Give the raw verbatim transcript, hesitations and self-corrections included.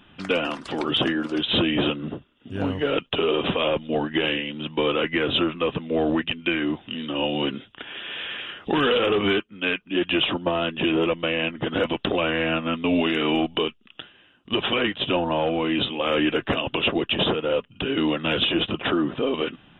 down for us here this season. Yeah. We got uh, five more games, but I guess there's nothing more we can do, you know, and we're out of it, and it, it just reminds you that a man can have a plan and the will, but the fates don't always allow you to accomplish what you set out to do, and that's just the truth of it.